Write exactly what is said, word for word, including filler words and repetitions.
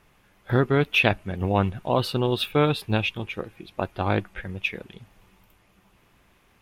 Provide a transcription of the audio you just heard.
Herbert Chapman won Arsenal's first national trophies but died prematurely.